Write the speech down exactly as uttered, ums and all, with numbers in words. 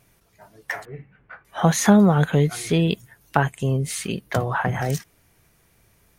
學生話佢知八件事都係喺